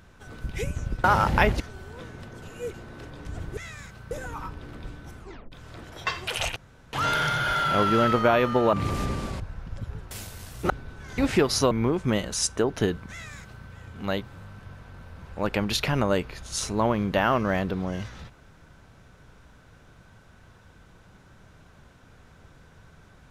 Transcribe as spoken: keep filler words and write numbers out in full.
Uh, I. Oh, you learned a valuable lesson. You feel slow. Movement is stilted. Like, like I'm just kind of like slowing down randomly.